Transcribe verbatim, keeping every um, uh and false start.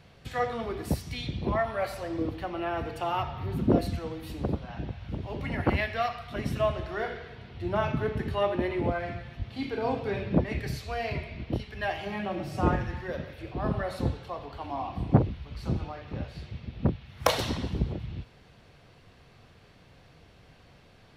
Struggling with a steep arm wrestling move coming out of the top, here's the best drill we've seen for that. Open your hand up, place it on the grip. Do not grip the club in any way. Keep it open, make a swing, keeping that hand on the side of the grip. If you arm wrestle, the club will come off. Look something like this.